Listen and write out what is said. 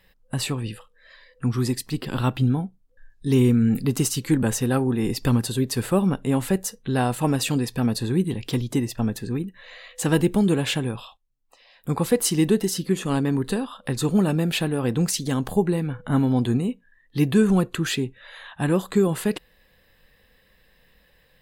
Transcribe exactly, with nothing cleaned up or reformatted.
à survivre. Donc je vous explique rapidement. Les, les testicules, bah, c'est là où les spermatozoïdes se forment, et en fait, la formation des spermatozoïdes et la qualité des spermatozoïdes, ça va dépendre de la chaleur. Donc en fait, si les deux testicules sont à la même hauteur, elles auront la même chaleur, et donc s'il y a un problème à un moment donné, les deux vont être touchés. Alors que, en fait,